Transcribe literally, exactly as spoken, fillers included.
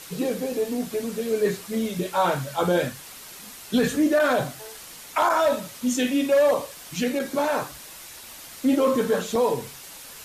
Dieu veut de nous que nous ayons l'esprit d'Anne. Amen. L'esprit d'Anne. Anne, qui se dit non, je n'ai pas une autre personne.